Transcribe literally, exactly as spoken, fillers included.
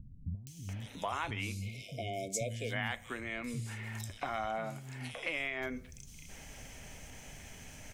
Body, uh, that's an acronym, uh, and